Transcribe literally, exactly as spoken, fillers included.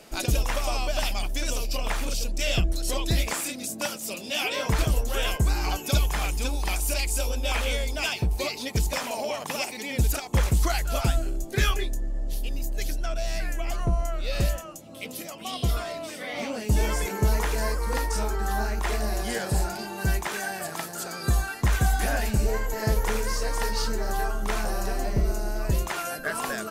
I tell them fall back, my Fizzo tryna push them down. Bro can't see me stunt, so now they don't come around. I'm dope, my dude, my sack selling out every night. Fuck niggas got my heart blacker than the top of a crack pipe. Feel me? And these niggas know they ain't right. Yeah, can't tell mama I ain't right. You ain't dancing like that, quit talking like that. Yeah. Talking like that. Gotta hit that bitch, that's that shit I don't like. That's that